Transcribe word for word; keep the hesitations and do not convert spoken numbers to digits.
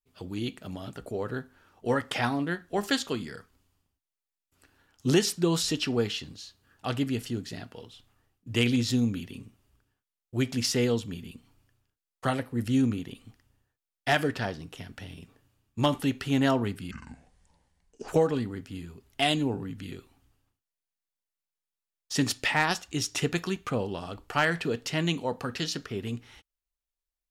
a week, a month, a quarter, or a calendar, or fiscal year. List those situations. I'll give you a few examples. Daily Zoom meeting, weekly sales meeting, product review meeting, advertising campaign, monthly P and L review, quarterly review, annual review. Since past is typically prologue, prior to attending or participating